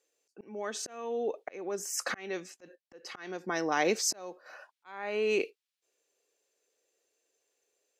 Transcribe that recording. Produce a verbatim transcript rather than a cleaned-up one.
more so, it was kind of the, the time of my life. So I